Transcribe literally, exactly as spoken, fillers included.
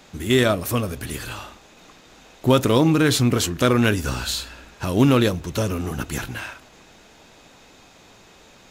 Vía a la zona de peligro. Cuatro hombres resultaron heridos. A uno le amputaron una pierna.